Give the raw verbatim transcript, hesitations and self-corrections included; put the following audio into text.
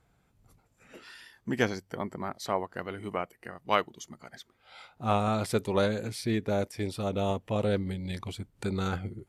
Mikä se sitten on tämä sauvakävelyn hyvää tekevä vaikutusmekanismi? Ää, se tulee siitä, että siinä saadaan paremmin niin kuin sitten nämä